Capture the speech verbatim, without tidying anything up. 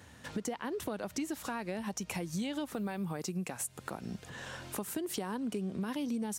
Mit der Antwort auf diese Frage hat die Karriere von meinem heutigen Gast begonnen. Vor fünf Jahren ging Marilinas